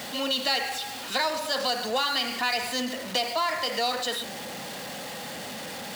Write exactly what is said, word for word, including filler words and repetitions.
Comunități, vreau să văd oameni care sunt departe de orice